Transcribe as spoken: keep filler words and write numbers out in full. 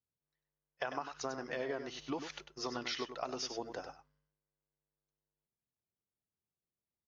Er macht seinem Ärger nicht Luft, sondern schluckt alles runter.